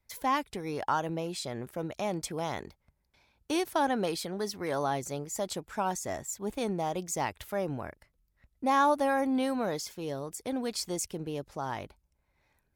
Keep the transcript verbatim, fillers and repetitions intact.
factory automation from end to end, if automation was realizing such a process within that exact framework. Now there are numerous fields in which this can be applied.